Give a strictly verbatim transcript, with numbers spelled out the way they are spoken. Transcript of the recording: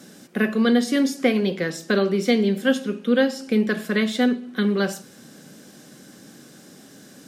Recomanacions tècniques per al disseny d'infraestructures que interfereixen amb les